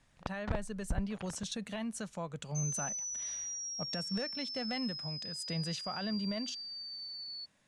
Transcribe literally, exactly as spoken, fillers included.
teilweise bis an die russische Grenze vorgedrungen sei. Ob das wirklich der Wendepunkt ist, den sich vor allem die Menschen